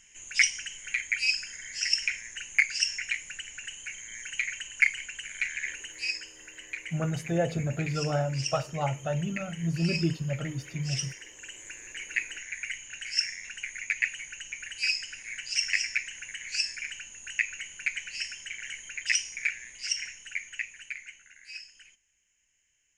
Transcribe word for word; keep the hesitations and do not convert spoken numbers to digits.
Мы настоятельно призываем посла Танина незамедлительно привести мужа.